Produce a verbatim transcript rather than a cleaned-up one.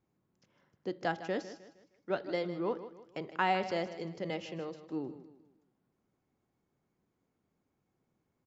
The Duchess, Rutland Road, and I S S International School.